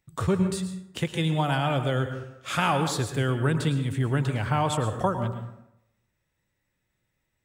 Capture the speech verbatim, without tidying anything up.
couldn't kick anyone out of their house if they're renting, if you're renting a house or an apartment,